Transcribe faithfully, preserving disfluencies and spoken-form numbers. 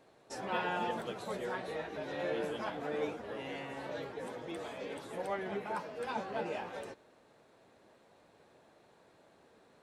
Smile, look serious, great, and yeah.